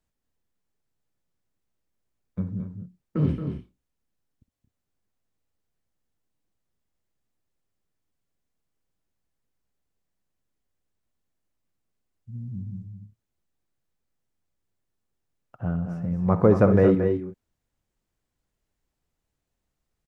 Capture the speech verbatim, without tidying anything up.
Uhum. Ah, sim. Uma coisa meio.